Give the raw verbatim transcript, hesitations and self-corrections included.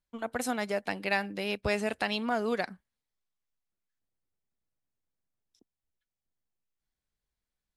una persona ya tan grande puede ser tan inmadura.